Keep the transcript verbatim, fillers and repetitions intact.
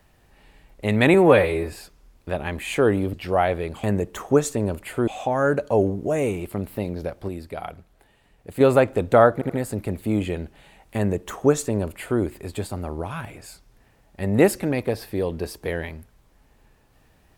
In many ways that I'm sure you're driving and the twisting of truth hard away from things that please God. It feels like the darkness and confusion and the twisting of truth is just on the rise. And this can make us feel despairing.